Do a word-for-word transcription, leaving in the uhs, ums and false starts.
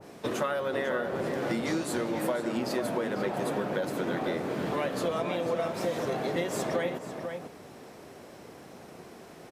Trial and error, the user will find the easiest way to make this work best for their game. Right, so I mean what I'm saying is that it is strength, strength.